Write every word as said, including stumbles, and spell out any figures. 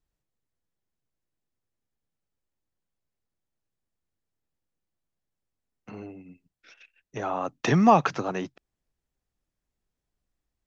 うん。いやー、デンマークとかね、